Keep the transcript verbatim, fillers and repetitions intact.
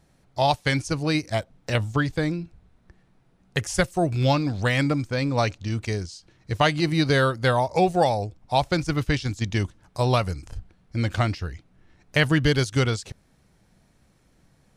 offensively at everything, except for one random thing like Duke is. If I give you their their overall offensive efficiency, Duke, eleventh in the country. Every bit as good as